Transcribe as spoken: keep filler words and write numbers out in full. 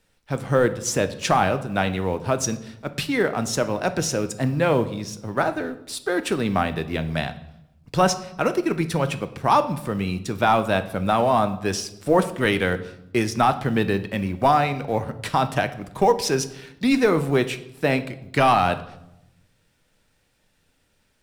have heard said child, nine-year-old Hudson, appear on several episodes and know he's a rather spiritually minded young man. Plus, I don't think it'll be too much of a problem for me to vow that from now on, this fourth grader is not permitted any wine or contact with corpses, neither of which, thank God,